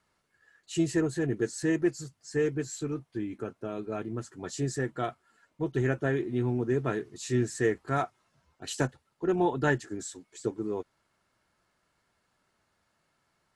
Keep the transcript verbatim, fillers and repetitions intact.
神聖の性に別性別性別するという言い方がありますけど、まあ、神聖化、もっと平たい日本語で言えば神聖化したと。これも第一義則の